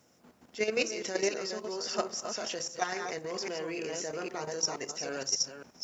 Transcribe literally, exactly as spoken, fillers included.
Jamie's Italian also grows herbs such as thyme and rosemary in seven planters on its terrace.